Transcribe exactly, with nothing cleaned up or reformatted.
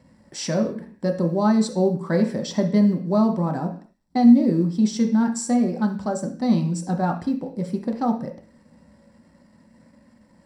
showed that the wise old crayfish had been well brought up and knew he should not say unpleasant things about people if he could help it.